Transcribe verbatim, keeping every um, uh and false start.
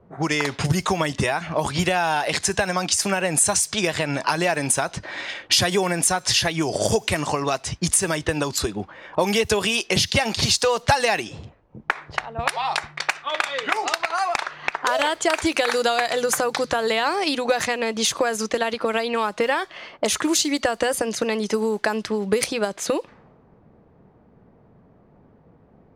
Gure publiko maitea, hor gira ertzetan emankizunaren zazpigarren alearen zat, saio honentzat, saio joken jol bat hitze maiten dautzuegu. Ongiet hori Eskian Kristo taldeari! Txalo! Arratiatik heldu zauku taldea, hirugarren diskoa ez dutelarik oraino atera, esklusibitatez entzunen ditugu kantu berri batzu.